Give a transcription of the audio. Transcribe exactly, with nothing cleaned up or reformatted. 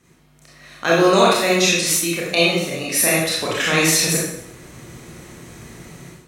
I will not venture to speak of anything except what Christ has